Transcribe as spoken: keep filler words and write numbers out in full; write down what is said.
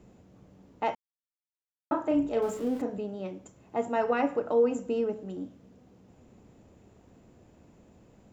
At I did not think it was inconvenient, as my wife would always be with me.